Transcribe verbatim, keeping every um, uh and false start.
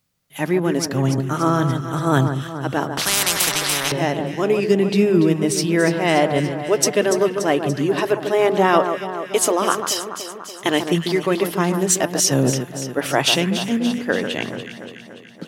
Everyone is going on and on about planning for the year ahead, and what are you going to do in this year ahead, and what's it going to look like, and do you have it planned out? It's a lot. And I think you're going to find this episode refreshing and encouraging.